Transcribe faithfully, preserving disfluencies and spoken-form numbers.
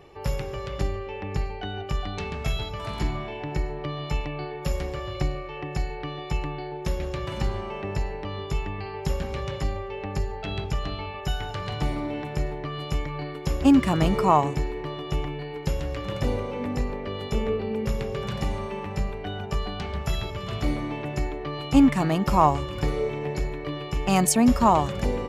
Incoming call. Incoming call. Answering call.